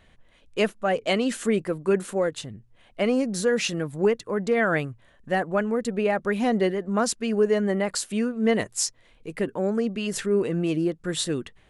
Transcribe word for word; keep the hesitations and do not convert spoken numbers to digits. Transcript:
If by any freak of good fortune, any exertion of wit or daring, that one were to be apprehended, it must be within the next few minutes. It could only be through immediate pursuit.